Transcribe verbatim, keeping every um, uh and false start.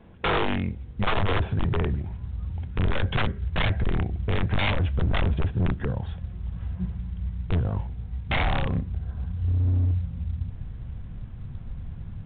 a university baby. I took acting in college, but that was just to meet girls. You know. Um,